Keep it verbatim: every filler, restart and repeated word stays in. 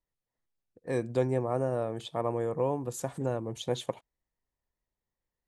الدنيا معانا مش على ما يرام، بس احنا ما مشيناش في الحق.